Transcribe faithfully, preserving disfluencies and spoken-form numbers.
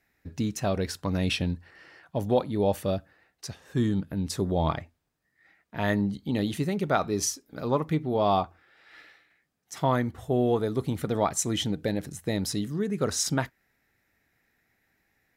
a detailed explanation of what you offer, to whom and to why. And, you know, if you think about this, a lot of people are time poor. They're looking for the right solution that benefits them. So you've really got to smack